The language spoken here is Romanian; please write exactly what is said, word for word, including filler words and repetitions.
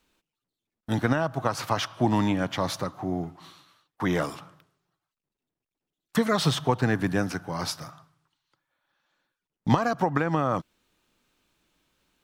Încă n-ai apucat să faci cununia aceasta cu, cu El. Ce vreau să scot în evidență cu asta? Marea problemă